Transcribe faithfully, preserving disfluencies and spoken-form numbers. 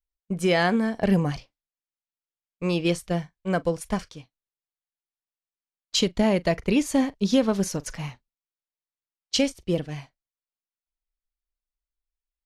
Диана Рымарь. Невеста на полставки. Читает актриса Ева Высоцкая. Часть первая.